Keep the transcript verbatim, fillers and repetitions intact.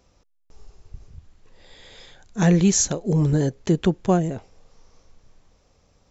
алиса умная ты тупая